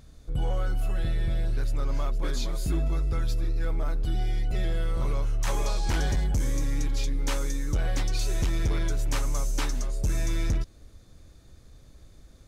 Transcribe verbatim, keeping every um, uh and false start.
Boyfriend, that's none of my business. But you super thirsty in my D M. Hold up, hold up, man. Bitch, you know you ain't shit. But that's none of my business, bitch.